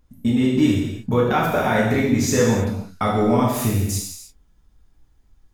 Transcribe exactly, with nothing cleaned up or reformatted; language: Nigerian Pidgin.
in a day, but after I drink the seventh, I go wan faint.